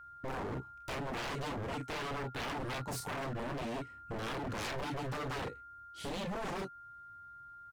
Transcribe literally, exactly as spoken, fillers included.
ನಾವು ತನ್ನ ಒಳಗೆ ಉಳಿತಾ ಇರೋ ಪ್ಲಾನ್ ಹಾಕಿಸ್ಕೊಳ್ಳೋದು ನೋಡಿ ನಾನು ಗಾಬರಿ ಬಿದ್ದೋದೆ. ಹೀಗೂ